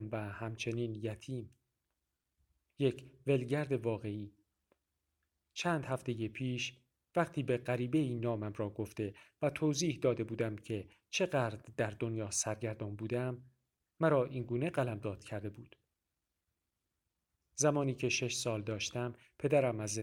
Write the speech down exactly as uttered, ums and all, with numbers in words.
و همچنین یتیم. یک ولگرد واقعی. چند هفته پیش وقتی به غریبه این نامم را گفته و توضیح داده بودم که چقدر در دنیا سرگردان بودم، مرا اینگونه قلمداد کرده بود. زمانی که شش سال داشتم، پدرم از